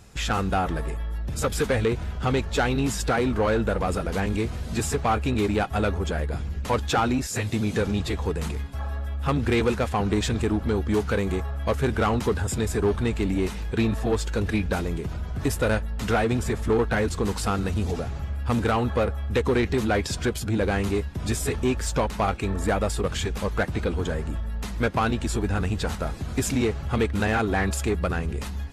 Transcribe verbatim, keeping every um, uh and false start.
शानदार लगे। सबसे पहले हम एक चाइनीज स्टाइल रॉयल दरवाजा लगाएंगे, जिससे पार्किंग एरिया अलग हो जाएगा, और चालीस सेंटीमीटर नीचे खोदेंगे। हम ग्रेवल का फाउंडेशन के रूप में उपयोग करेंगे और फिर ग्राउंड को धंसने से रोकने के लिए रीइंफोर्स्ड कंक्रीट डालेंगे। इस तरह ड्राइविंग से फ्लोर टाइल्स को नुकसान नहीं होगा। हम ग्राउंड पर डेकोरेटिव लाइट स्ट्रिप्स भी लगाएंगे, जिससे एक स्टॉप पार्किंग ज्यादा सुरक्षित और प्रैक्टिकल हो जाएगी। मैं पानी की सुविधा नहीं चाहता, इसलिए हम एक नया लैंडस्केप बनाएंगे।